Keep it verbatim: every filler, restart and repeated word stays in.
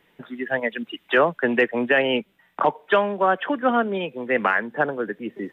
지지상에 좀 짙죠. 근데 굉장히 걱정과 초조함이 굉장히 많다는 걸 느낄 수 있어요.